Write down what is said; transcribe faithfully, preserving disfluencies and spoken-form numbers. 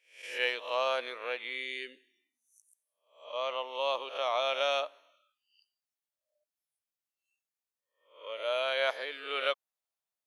الشيطان الرجيم. قال الله تعالى: ولا يحل لكم